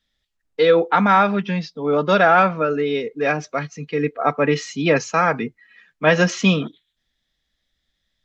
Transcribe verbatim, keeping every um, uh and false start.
Eu amava o Jon Snow, eu adorava ler, ler as partes em que ele aparecia, sabe? Mas assim,